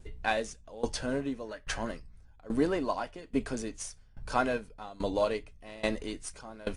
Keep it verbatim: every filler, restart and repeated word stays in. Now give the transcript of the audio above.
as alternative electronic. I really like it because it's kind of uh, melodic, and it's kind of